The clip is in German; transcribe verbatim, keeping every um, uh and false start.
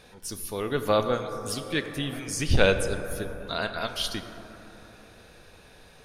Zufolge war beim subjektiven Sicherheitsempfinden ein Anstieg